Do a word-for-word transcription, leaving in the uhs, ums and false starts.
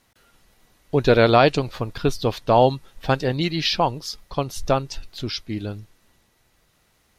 Unter der Leitung von Christoph Daum fand er nie die Chance, konstant zu spielen.